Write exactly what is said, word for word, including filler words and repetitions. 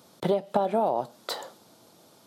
preparat